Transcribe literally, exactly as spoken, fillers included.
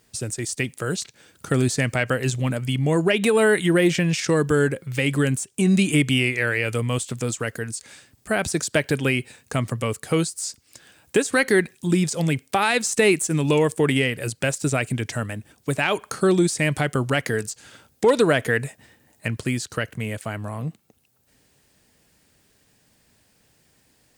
Sensei State First, curlew sandpiper is one of the more regular Eurasian shorebird vagrants in the A B A area, though most of those records, perhaps expectedly, come from both coasts. This record leaves only five states in the lower forty-eight, as best as I can determine, without curlew sandpiper records. For the record, and please correct me if I'm wrong,